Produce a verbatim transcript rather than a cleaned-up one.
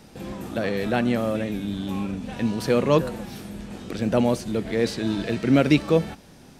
El año en el Museo Rock presentamos lo que es el, el primer disco,